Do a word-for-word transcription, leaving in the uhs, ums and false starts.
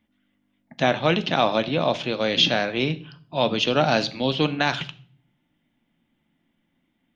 در حالی که اهالی آفریقای شرقی آبجو را از موز و نخل